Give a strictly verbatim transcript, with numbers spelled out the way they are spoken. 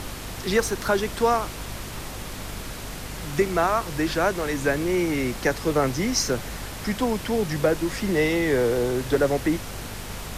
Je veux dire, cette trajectoire démarre déjà dans les années quatre-vingt-dix, plutôt autour du Bas Dauphiné, euh, de l'Avant-Pays